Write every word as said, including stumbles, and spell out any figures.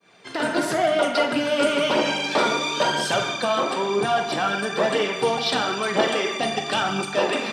तब से जगे सबका पूरा ध्यान धरे, वो शाम ढले तक काम करे।